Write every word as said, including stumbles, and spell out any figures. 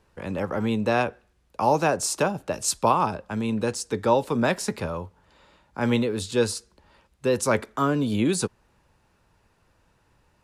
And I mean, that, all that stuff, that spot, I mean, that's the Gulf of Mexico. I mean, it was just, it's like unusable.